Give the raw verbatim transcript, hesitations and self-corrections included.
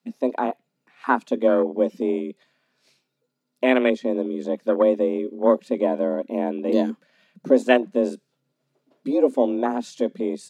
I think I have to go with the animation and the music, the way they work together, and they yeah. present this beautiful masterpiece